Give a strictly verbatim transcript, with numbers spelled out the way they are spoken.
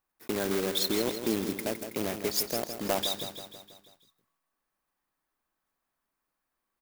finalització indicat en aquesta base.